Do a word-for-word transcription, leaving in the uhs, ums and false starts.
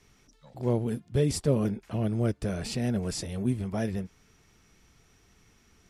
Well, based on, on what uh, Shannon was saying, we've invited him